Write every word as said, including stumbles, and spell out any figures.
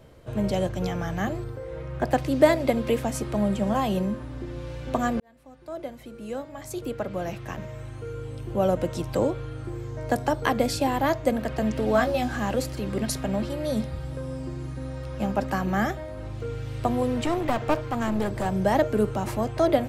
menjaga kenyamanan, ketertiban dan privasi pengunjung lain, pengambilan foto dan video masih diperbolehkan. Walau begitu, tetap ada syarat dan ketentuan yang harus Tribuners penuhi nih. Yang pertama, pengunjung dapat mengambil gambar berupa foto dan